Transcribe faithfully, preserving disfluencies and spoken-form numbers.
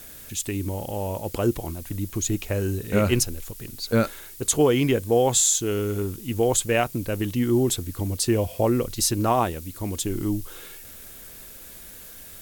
systemer og, og bredbånd, at vi lige pludselig ikke havde ja. internetforbindelse. Ja. Jeg tror egentlig, at vores, øh, i vores verden, der vil de øvelser, vi kommer til at holde, og de scenarier, vi kommer til at øve,